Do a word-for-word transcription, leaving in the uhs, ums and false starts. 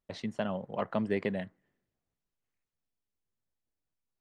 عشرين سنة وأرقام زي كده يعني.